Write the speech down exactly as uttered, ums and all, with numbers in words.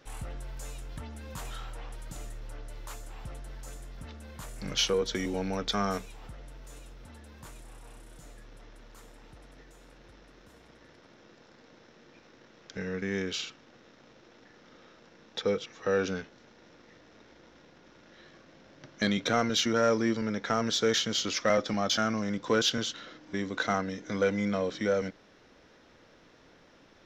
I'm gonna show it to you one more time. There it is. Touch version. Any comments you have, leave them in the comment section. Subscribe to my channel. Any questions, leave a comment and let me know if you have any.